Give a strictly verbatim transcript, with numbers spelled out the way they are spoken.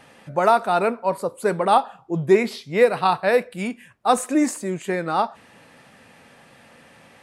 बड़ा कारण और सबसे बड़ा उद्देश्य ये रहा है कि असली शिवसेना